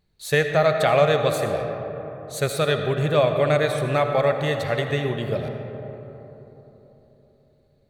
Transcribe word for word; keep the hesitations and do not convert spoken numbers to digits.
ସେ ତା'ର ଚାଳରେ ବସିଲା, ଶେଷରେ ବୁଢ଼ୀର ଅଗଣାରେ ସୁନା ପରଟିଏ ଝାଡ଼ିଦେଇ ଉଡ଼ିଗଲା ।